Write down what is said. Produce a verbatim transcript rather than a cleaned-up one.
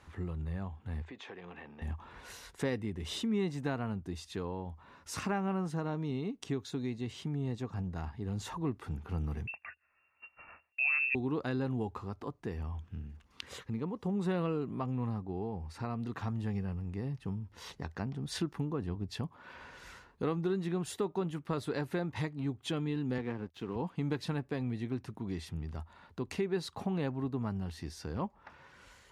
불렀네요. 네, 피처링을 했네요. Faded, 희미해지다라는 뜻이죠. 사랑하는 사람이 기억 속에 이제 희미해져 간다. 이런 서글픈 그런 노래입니다. 곡으로 앨런 워커가 떴대요. 음. 그러니까 뭐 동서양을 막론하고 사람들 감정이라는 게 좀 약간 좀 슬픈 거죠. 그렇죠? 여러분들은 지금 수도권 주파수 에프엠 백육 점 일 메가헤르츠로 임백천의 백뮤직을 듣고 계십니다. 또 케이비에스 콩 앱으로도 만날 수 있어요.